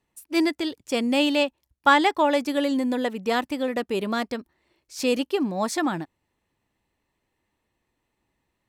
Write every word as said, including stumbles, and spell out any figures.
ദിനത്തിൽ ചെന്നൈയിലെ പല കോളേജുകളിൽ നിന്നുള്ള വിദ്യാർത്ഥികളുടെ പെരുമാറ്റം ശരിക്കും മോശമാണ്.